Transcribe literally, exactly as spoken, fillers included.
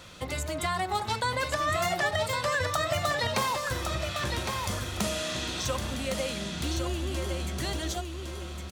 Jocul e de iubit, când îl joc